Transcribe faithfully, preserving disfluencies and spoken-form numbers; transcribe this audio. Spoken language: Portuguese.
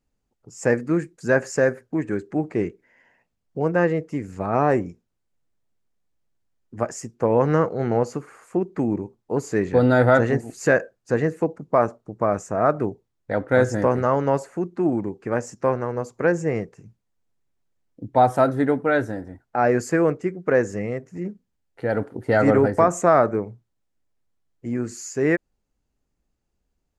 Serve dos, serve, serve pros dois. Por quê? Quando a gente vai, vai- se torna o nosso futuro. Ou seja, Quando nós se vai a gente, pro, se a, se a gente for pro, pa- pro passado, é o vai se presente. tornar o nosso futuro, que vai se tornar o nosso presente. O passado virou presente, Aí o seu antigo presente que era o que agora virou vai ser. passado. E o seu